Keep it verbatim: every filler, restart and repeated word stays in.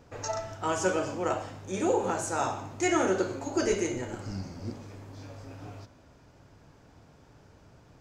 あのさ、ほら色がさ、手の色とか濃く出てんじゃない。